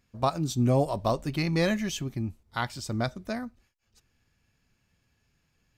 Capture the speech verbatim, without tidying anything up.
buttons know about the game manager so we can access a method there.